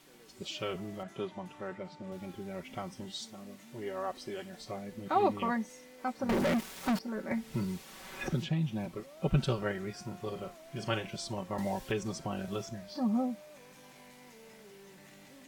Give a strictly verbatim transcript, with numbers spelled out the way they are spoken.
The show back to his Monterey dress and like into the Irish town, so just know that we are absolutely on your side. Oh, of course. Absolutely. Absolutely. Hmm. It's been changed now, but up until very recently, though, this might interest some of our more business-minded listeners. Uh-huh.